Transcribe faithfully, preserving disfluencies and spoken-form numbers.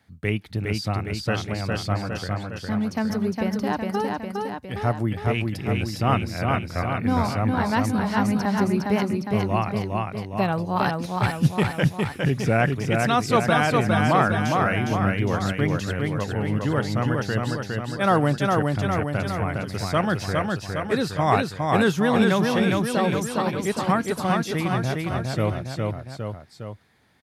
baked in baked the sun, especially on the summer trip. How many times have we been to Epcot? Have we baked in the sun? No, no, I'm asking how many times have we been? A lot, a lot, a lot. Then a lot, a lot, a lot, a lot. Exactly. It's not so bad in March, when we do our spring trip, but when we do our summer trips and our winter trip, that's fine. But the summer trip, it is hot, and there's really no shade. It's hard to find shade in Epcot. So, so, so, so.